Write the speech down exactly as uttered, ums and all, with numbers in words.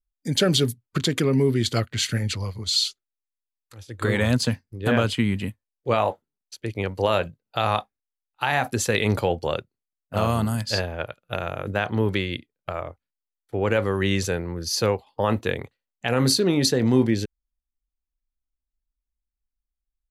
in terms of particular movies, Doctor Strangelove was That's a great one. answer. Yeah. How about you, Eugene? Well, speaking of blood, uh, I have to say In Cold Blood. Um, oh, nice. Uh, uh, that movie, uh, for whatever reason, was so haunting. And I'm assuming you say movies